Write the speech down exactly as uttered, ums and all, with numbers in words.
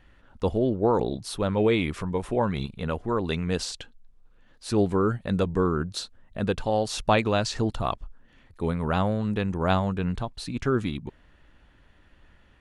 The whole world swam away from before me in a whirling mist. Silver and the birds and the tall spyglass hilltop, going round and round and topsy-turvy